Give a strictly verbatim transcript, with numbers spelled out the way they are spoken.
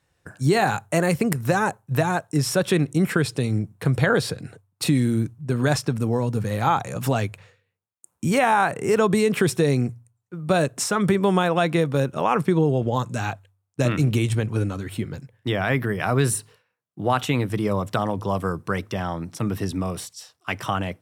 Yeah. And I think that that is such an interesting comparison to the rest of the world of A I of like, yeah, it'll be interesting, but some people might like it, but a lot of people will want that, that mm. engagement with another human. Yeah, I agree. I was watching a video of Donald Glover break down some of his most iconic